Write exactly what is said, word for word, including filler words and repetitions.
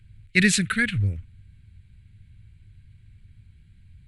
It is incredible.